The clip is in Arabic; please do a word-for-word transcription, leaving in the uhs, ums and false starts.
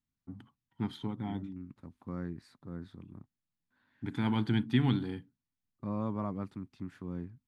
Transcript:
في نفس الوقت عادي. مم. طب كويس كويس والله. بتلعب التيمت تيم ولا ايه؟ اه بلعب التيمت تيم شوية.